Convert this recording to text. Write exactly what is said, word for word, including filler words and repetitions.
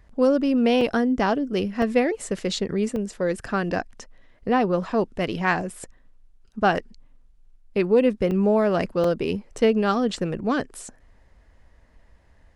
Willoughby may undoubtedly have very sufficient reasons for his conduct, and I will hope that he has. But it would have been more like Willoughby to acknowledge them at once.